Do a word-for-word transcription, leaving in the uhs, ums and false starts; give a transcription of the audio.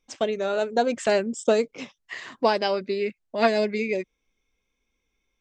It's funny though. That that makes sense. Like why that would be why that would be like